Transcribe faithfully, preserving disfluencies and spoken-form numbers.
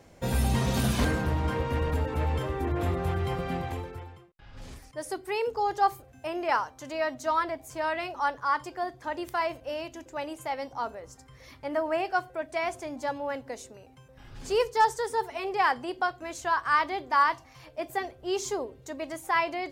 The Supreme Court of India today adjourned its hearing on Article thirty-five A to twenty-seventh August in the wake of protest in Jammu and Kashmir. Chief Justice of India Deepak Mishra added that it's an issue to be decided